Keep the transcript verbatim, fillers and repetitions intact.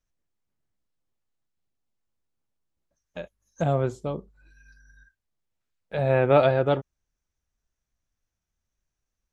اه بالظبط. آه لا هي ضرب.